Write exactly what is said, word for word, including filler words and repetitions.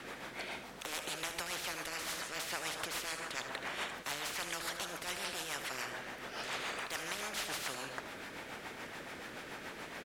Erinnert euch an das, was er euch gesagt hat, als er noch in Galiläa war. Der Menschensohn